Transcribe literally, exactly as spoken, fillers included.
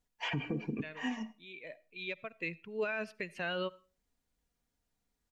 Claro. Y, eh, y aparte, ¿tú has pensado